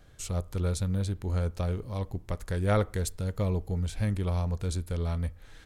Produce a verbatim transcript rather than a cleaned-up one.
Jos ajattelee sen esipuheen tai alkupätkän jälkeistä eka luku, missä henkilöhahmot esitellään, niin